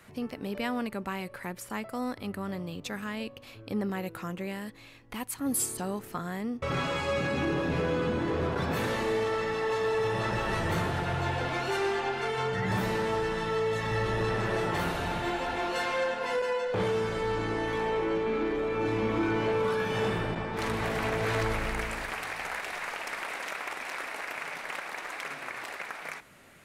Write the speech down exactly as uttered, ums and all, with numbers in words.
I think that maybe I want to go buy a Krebs cycle and go on a nature hike in the mitochondria. That sounds so fun.